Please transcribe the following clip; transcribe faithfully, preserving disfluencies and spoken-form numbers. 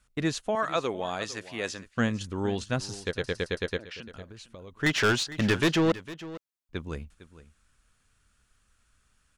It is far otherwise if he has infringed the rules necessary to the protection of his fellow creatures individually.